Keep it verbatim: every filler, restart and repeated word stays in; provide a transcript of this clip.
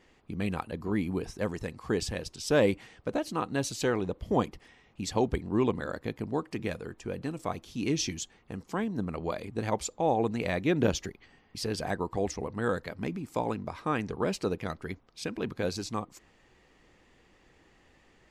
You may not agree with everything Chris has to say, but that's not necessarily the point. He's hoping Rural America can work together to identify key issues and frame them in a way that helps all in the ag industry. He says agricultural America may be falling behind the rest of the country simply because it's not